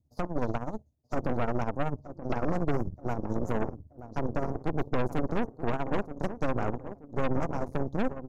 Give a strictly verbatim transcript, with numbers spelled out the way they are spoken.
Xong người lái, thầy còn gọi là Ron, lão lên đường làm nhiệm vụ. Hành trang của một đội phun thuốc của Amos rất cơ động, gồm máy bay phun thuốc,